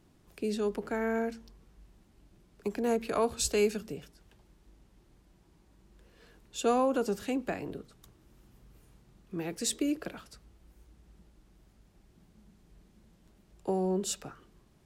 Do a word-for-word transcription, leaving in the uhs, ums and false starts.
Kiezen op elkaar en knijp je ogen stevig dicht. Zodat het geen pijn doet. Merk de spierkracht. Ontspan.